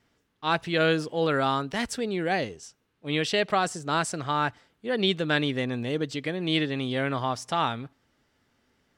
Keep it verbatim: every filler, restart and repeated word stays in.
I P Os all around. That's when you raise. When your share price is nice and high, you don't need the money then and there, but you're going to need it in a year and a half's time.